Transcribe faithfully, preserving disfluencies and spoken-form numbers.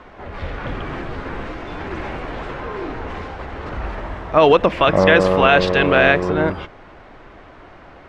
Oh, what the fuck? This guy's uh, flashed in by accident.